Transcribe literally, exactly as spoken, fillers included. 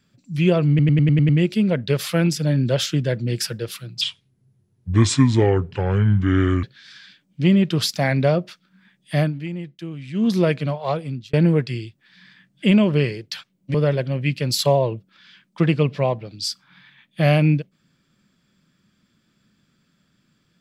We are making a difference in an industry that makes a difference. This is our time where we need to stand up and we need to use like, you know, our ingenuity, innovate so that like, you know, we can solve critical problems. And